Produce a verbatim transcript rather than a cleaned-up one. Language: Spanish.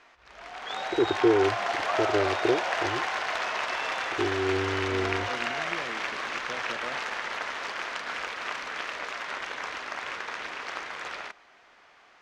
Creo que puedo cerrar atrás, ¿no? Eh...